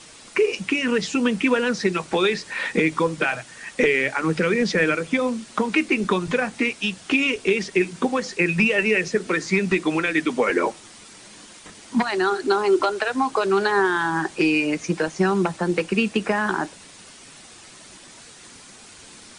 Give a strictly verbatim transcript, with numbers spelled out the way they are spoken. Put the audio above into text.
¿Qué, qué resumen, qué balance nos podés eh, contar eh, a nuestra audiencia de la región? ¿Con qué te encontraste y qué es el, cómo es el día a día de ser presidente comunal de tu pueblo? Bueno, nos encontramos con una eh, situación bastante crítica.